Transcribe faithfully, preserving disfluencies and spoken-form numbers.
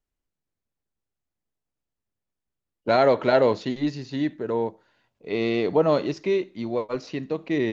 Claro, claro, sí, sí, sí, pero eh, bueno, es que igual siento que